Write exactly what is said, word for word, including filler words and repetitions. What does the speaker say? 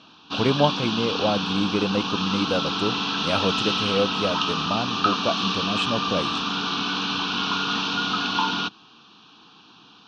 Kũrĩ mwaka-inĩ wa ngiri igĩrĩ na ikũmi na ithathatũ nĩ ahotire kĩheo kĩa The Man Booker International Prize.